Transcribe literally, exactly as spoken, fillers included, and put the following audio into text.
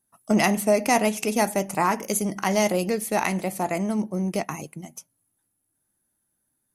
Und ein völkerrechtlicher Vertrag ist in aller Regel für ein Referendum ungeeignet.